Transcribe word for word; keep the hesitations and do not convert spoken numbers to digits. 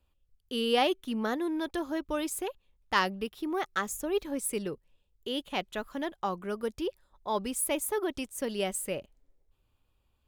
A I কিমান উন্নত হৈ পৰিছে তাক দেখি মই আচৰিত হৈছিলোঁ। এই ক্ষেত্ৰখনত অগ্ৰগতি অবিশ্বাস্য গতিত চলি আছে।